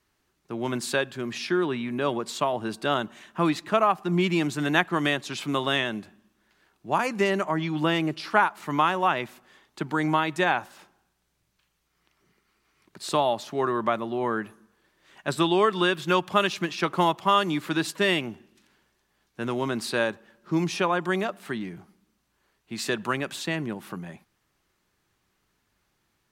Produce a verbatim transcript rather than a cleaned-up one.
The woman said to him, "Surely you know what Saul has done, how he's cut off the mediums and the necromancers from the land. Why then are you laying a trap for my life to bring my death?" But Saul swore to her by the Lord, "As the Lord lives, no punishment shall come upon you for this thing." Then the woman said, "Whom shall I bring up for you?" He said, "Bring up Samuel for me."